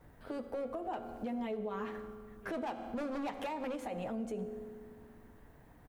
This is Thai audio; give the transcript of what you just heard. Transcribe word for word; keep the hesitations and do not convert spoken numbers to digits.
คือกูก็แบบยังไงวะคือแบบมึงมึงอยากแก้มันนิสัยนี้เอาจริง